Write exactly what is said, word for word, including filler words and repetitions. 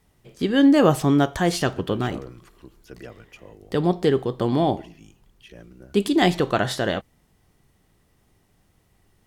自分ではそんな大したことないって思ってることも、できない人からしたら